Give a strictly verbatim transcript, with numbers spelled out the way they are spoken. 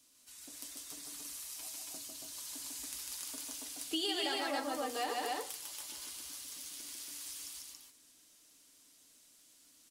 தீய விடாம வதக்குங்க.